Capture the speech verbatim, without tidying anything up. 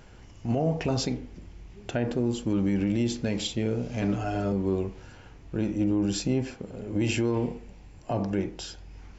More classic titles will be released next year, and I will re it will receive visual upgrades.